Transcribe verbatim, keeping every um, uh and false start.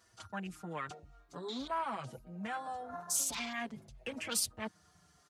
twenty-four. Love mellow, sad, introspective.